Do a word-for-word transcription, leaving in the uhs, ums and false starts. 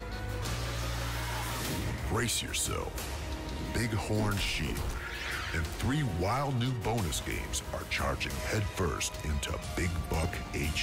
Brace yourself. Bighorn Sheep and three wild new bonus games are charging headfirst into Big Buck H